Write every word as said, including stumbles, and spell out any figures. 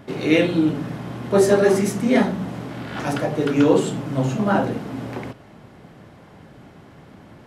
Él pues se resistía hasta que Dios, no su madre,